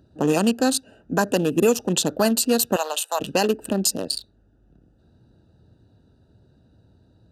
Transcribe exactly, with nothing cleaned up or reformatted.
napoleòniques va tenir greus conseqüències per a l'esforç bèl·lic francès.